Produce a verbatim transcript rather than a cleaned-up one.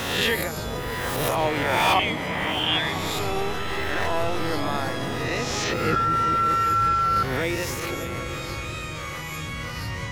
Chicken. Oh, you're hungry. Oh, you're mine. This is the greatest